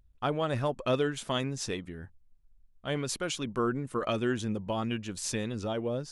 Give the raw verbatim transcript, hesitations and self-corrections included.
I want to help others find the Savior. I am especially burdened for others in the bondage of sin as I was.